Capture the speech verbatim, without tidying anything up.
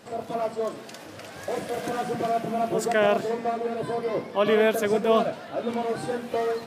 Oscar, Oliver, segundo.